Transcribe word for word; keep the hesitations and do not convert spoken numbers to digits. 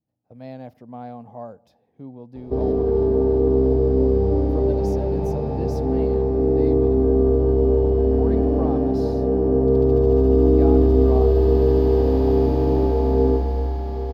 a man after my own heart, who will do all from the descendants of this man, David, according to promise, God has brought